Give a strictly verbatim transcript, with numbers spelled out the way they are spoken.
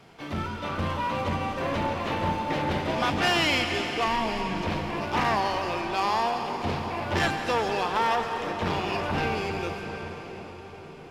My baby's gone all alone. This old house don't seem to